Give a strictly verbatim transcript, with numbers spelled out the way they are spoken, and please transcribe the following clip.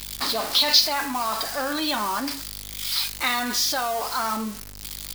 You'll catch that moth early on. And so um,